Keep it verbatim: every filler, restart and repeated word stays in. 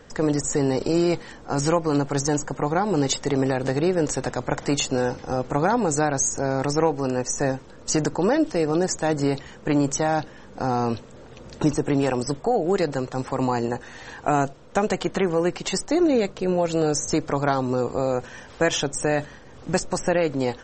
медицини. І зроблена президентська програма на чотири мільярди гривень. Це така практична програма. Зараз розроблені все, всі документи, і вони в стадії прийняття віце-прем'єром Зубко, урядом там формально. Там такі три великі частини, які можна з цієї програми. Перша – це безпосереднє